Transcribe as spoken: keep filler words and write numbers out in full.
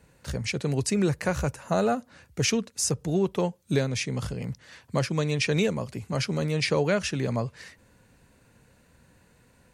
אתכם, שאתם רוצים לקחת הלאה, פשוט ספרו אותו לאנשים אחרים. משהו מעניין שאני אמרתי, משהו מעניין שהאורח שלי אמר.